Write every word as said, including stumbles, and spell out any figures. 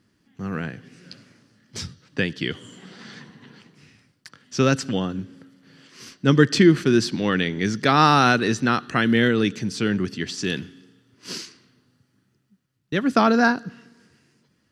All right. Thank you. So that's one. Number two for this morning is God is not primarily concerned with your sin. You ever thought of that?